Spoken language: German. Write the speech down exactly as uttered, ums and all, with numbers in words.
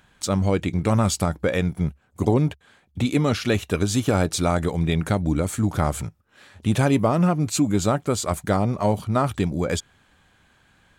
am heutigen Donnerstag beenden. Grund: die immer schlechtere Sicherheitslage um den Kabuler Flughafen. Die Taliban haben zugesagt, dass Afghanen auch nach dem U S